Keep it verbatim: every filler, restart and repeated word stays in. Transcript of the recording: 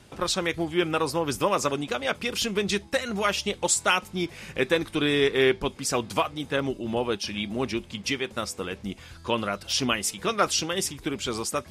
Zapraszam, jak mówiłem, na rozmowy z dwoma zawodnikami, a pierwszym będzie ten właśnie ostatni, ten, który podpisał dwa dni temu umowę, czyli młodziutki, dziewiętnastoletni Konrad Szymański. Konrad Szymański, który przez ostatnie